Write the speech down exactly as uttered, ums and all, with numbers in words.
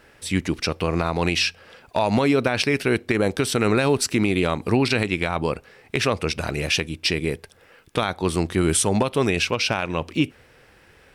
YouTube csatornámon is. A mai adás létrejöttében köszönöm Lehocki Miriam, Rózsahegyi Gábor és Lantos Dániel segítségét. Találkozunk jövő szombaton és vasárnap itt